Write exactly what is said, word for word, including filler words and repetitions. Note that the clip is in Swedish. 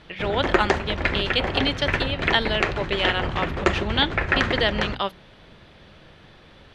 råd antingen på eget initiativ eller på begäran av kommissionen vid bedömning av